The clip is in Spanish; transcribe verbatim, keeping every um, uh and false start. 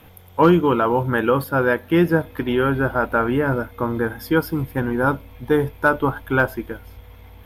Oigo la voz melosa de aquellas criollas ataviadas con graciosa ingenuidad de estatuas clásicas.